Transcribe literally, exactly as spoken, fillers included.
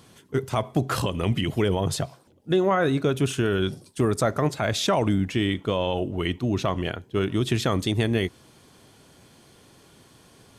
它不可能比互联网小。另外一个就是就是在刚才效率这个维度上面，就尤其是像今天这个